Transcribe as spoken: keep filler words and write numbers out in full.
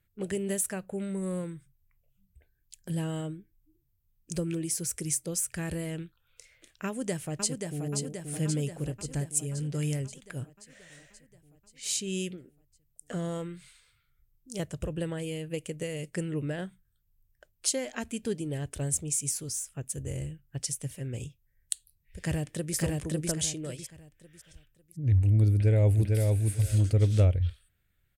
Mă gândesc acum la Domnul Iisus Hristos, care a avut de-a face de-a face, cu de-a face, femei de-a cu reputație îndoielnică. Și uh, iată, problema e veche de când lumea. Ce atitudine a transmis Iisus față de aceste femei pe care ar trebui să le împrumutăm și noi? Din punct de vedere a avut, a avut multă răbdare.